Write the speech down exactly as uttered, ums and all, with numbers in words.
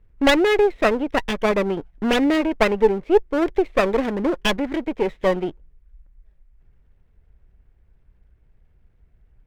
మన్నాడి సంగీత academy మన్నాడి పని గురించి పూర్తి సంగ్రహమును అభివృద్ధి చేస్తోంది.